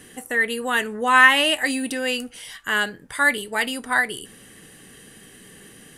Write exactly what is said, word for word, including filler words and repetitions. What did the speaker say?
thirty-one. Why are you doing um, party? Why do you party?